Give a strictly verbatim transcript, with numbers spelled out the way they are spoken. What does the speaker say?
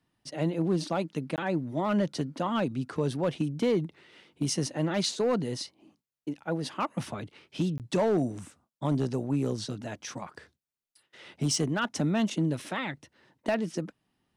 And it was like the guy wanted to die because what he did, he says, and I saw this, I was horrified. He dove under the wheels of that truck. He said, not to mention the fact that it's a